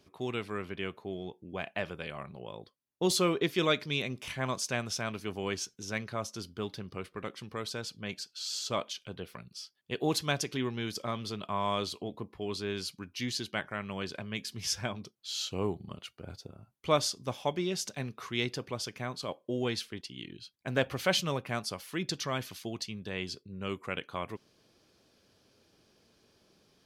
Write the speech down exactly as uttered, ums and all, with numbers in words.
record over a video call wherever they are in the world. Also, if you're like me and cannot stand the sound of your voice, Zencastr's built-in post-production process makes such a difference. It automatically removes ums and ahs, awkward pauses, reduces background noise, and makes me sound so much better. Plus, the Hobbyist and Creator Plus accounts are always free to use, and their professional accounts are free to try for fourteen days, no credit card required.